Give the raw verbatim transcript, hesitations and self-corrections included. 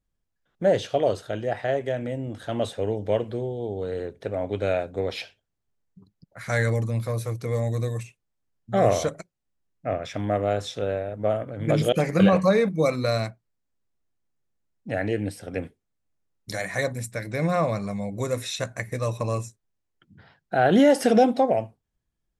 ماشي خلاص، خليها حاجة من خمس حروف برضو، وبتبقى موجودة جوه الشقة. حاجة برضه من خمس حروف تبقى موجودة جوه جوه اه. الشقة. اه عشان ما بقاش ما بقاش غير بنستخدمها كلام. طيب ولا؟ يعني ايه بنستخدمها؟ يعني حاجة بنستخدمها ولا موجودة في الشقة كده وخلاص؟ آه ليها استخدام طبعا.